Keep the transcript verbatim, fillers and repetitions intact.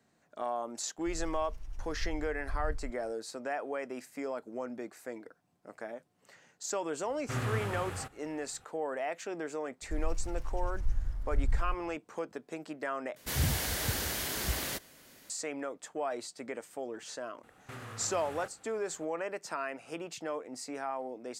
Um, squeeze them up, pushing good and hard together, so that way they feel like one big finger, okay? So there's only three notes in this chord. Actually, there's only two notes in the chord, but you commonly put the pinky down to same note twice to get a fuller sound. So let's do this one at a time, hit each note and see how they